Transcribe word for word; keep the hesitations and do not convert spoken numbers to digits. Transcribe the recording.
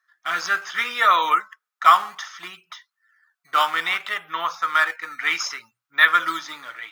As a three-year-old, Count Fleet dominated North American racing, never losing a race.